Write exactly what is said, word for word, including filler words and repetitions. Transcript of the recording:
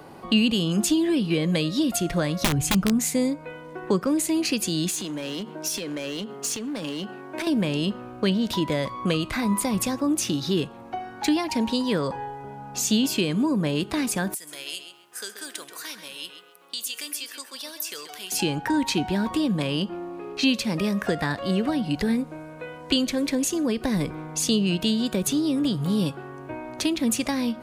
榆林金瑞元煤业集团有限公司，我公司是集洗煤、选煤、型煤、配煤为一体的煤炭再加工企业，主要产品有洗选木煤大小子煤和各种快煤，以及根据客户要求配选各指标电煤，日产量可达一万余吨。秉承诚信为本、信誉第一的经营理念，真诚期待